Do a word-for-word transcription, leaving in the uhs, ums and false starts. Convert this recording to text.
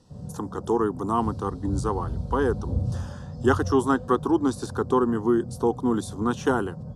которые бы нам это организовали. Поэтому я хочу узнать про трудности, с которыми вы столкнулись в начале